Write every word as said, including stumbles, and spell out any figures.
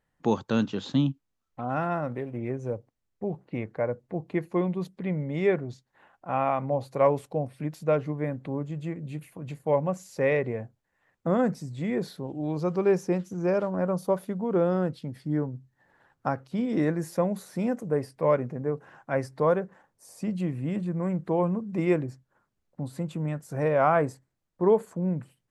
importante assim? Ah, beleza. Por quê, cara? Porque foi um dos primeiros a mostrar os conflitos da juventude de de fo de forma séria. Antes disso, os adolescentes eram eram só figurante em filme. Aqui eles são o centro da história, entendeu? A história se divide no entorno deles, com sentimentos reais profundos.